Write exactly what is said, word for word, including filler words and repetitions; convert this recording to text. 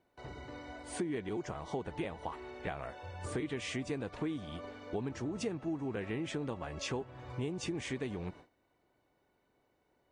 岁月流转后的变化。然而，随着时间的推移，我们逐渐步入了人生的晚秋，年轻时的勇